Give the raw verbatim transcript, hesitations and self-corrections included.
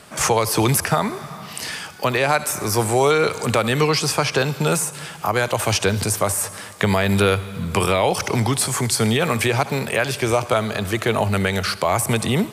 bevor er zu uns kam. Und er hat sowohl unternehmerisches Verständnis, aber er hat auch Verständnis, was Gemeinde braucht, um gut zu funktionieren. Und wir hatten ehrlich gesagt beim Entwickeln auch eine Menge Spaß mit ihm.